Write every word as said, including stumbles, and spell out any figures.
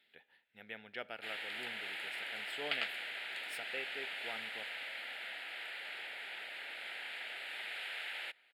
Ne abbiamo già parlato a lungo di questa canzone, sapete quanto